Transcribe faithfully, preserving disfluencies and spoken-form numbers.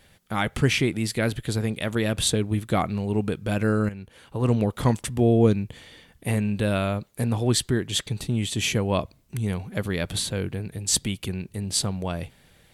I appreciate these guys because I think every episode we've gotten a little bit better and a little more comfortable, and and uh, and the Holy Spirit just continues to show up, you know, every episode and, and speak in, in some way.